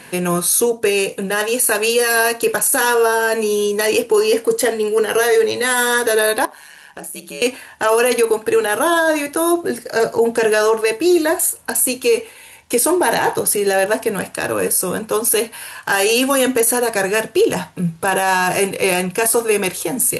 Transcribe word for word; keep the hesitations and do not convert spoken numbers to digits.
No supe, nadie sabía qué pasaba, ni nadie podía escuchar ninguna radio ni nada, ta, ta, ta. Así que ahora yo compré una radio y todo, el- eh, un cargador de pilas, así que, que son baratos y la verdad es que no es caro eso. Entonces ahí voy a empezar a cargar pilas mm, para en, en casos de emergencia.